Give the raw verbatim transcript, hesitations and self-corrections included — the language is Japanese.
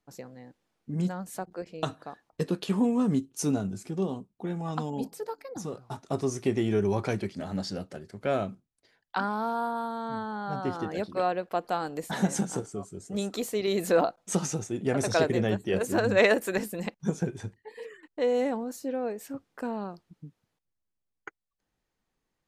ますよね。み何作品あ、か。えっと、基本はみっつなんですけど、これもああ、3の、つだけなそう、んだ。あ、後付けでいろいろ若い時の話だったりとか、うんまあ、できてああ、よた気が。くあるパターンですね。そうそうそうあの、そうそうそう。人気シリーズはそうそうそう、やめさせてくれない後から出た、ってやつ。うん。そういうやつですね。そうそうえー、面白い。そっか。